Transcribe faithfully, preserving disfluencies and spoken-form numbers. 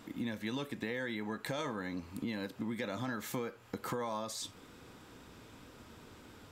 you know, if you look at the area we're covering, you know, it's, we got a hundred foot across,